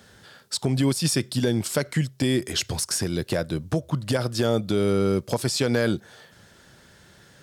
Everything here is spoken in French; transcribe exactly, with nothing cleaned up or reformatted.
Ce qu'on me dit aussi, c'est qu'il a une faculté, et je pense que c'est le cas de beaucoup de gardiens, de professionnels,